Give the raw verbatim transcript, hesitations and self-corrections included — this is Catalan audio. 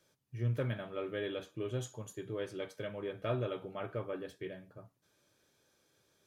Juntament amb l'Albera i les Cluses constitueix l'extrem oriental de la comarca vallespirenca.